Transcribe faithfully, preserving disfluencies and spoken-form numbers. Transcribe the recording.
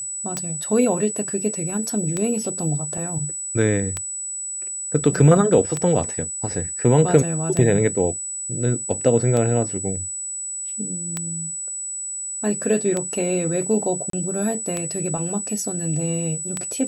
맞아요. 저희 어릴 때 그게 되게 한참 유행했었던 것 같아요. 네. 근데 또 그만한 게 음, 없었던 것 같아요. 사실 그만큼 맞아요, 도움이 되는 맞아요. 게 또 없다고 생각을 해가지고. 음, 아니, 그래도 이렇게 외국어 공부를 할 때 되게 막막했었는데, 이렇게